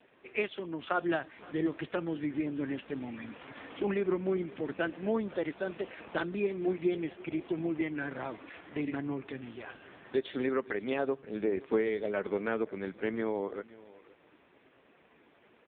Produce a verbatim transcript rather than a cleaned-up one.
Eso nos habla de lo que estamos viviendo en este momento. Es un libro muy importante, muy interesante, también muy bien escrito, muy bien narrado, de Imanol Canillada. De hecho, es un libro premiado, él fue galardonado con el premio